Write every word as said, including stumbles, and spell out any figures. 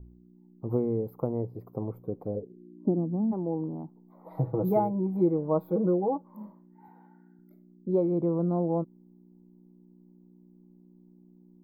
Вы склоняетесь к тому, что это... Шаровая молния. Я не верю в ваше эн эл о. Я верю в эн эл о.